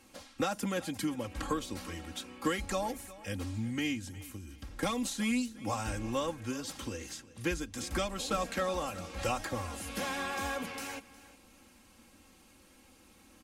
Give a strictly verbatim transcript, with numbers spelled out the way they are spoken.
Not to mention two of my personal favorites, great golf and amazing food. Come see why I love this place. Visit discover south carolina dot com.